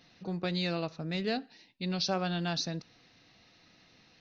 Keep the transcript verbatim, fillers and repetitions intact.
companyia de la femella i no saben anar sense